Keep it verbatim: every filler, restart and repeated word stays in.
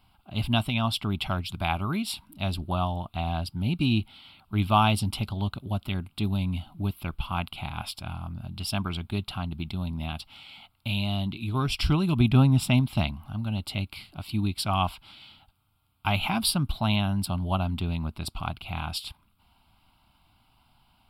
if nothing else, to recharge the batteries, as well as maybe revise and take a look at what they're doing with their podcast. Um, December is a good time to be doing that. And yours truly will be doing the same thing. I'm going to take a few weeks off. I have some plans on what I'm doing with this podcast.